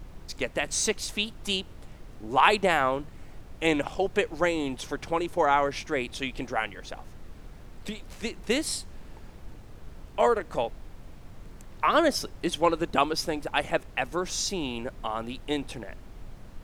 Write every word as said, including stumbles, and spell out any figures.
Get that six feet deep, lie down, and hope it rains for twenty-four hours straight so you can drown yourself. The, the, this article, honestly, is one of the dumbest things I have ever seen on the internet.